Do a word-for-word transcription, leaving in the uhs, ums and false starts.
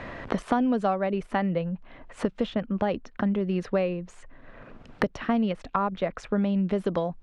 The sun was already sending sufficient light under these waves. The tiniest objects remained visible,